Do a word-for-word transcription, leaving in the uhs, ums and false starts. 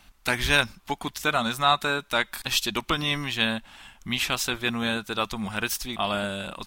Takže pokud teda neznáte, tak ještě doplním, že Míša se věnuje teda tomu herectví, ale od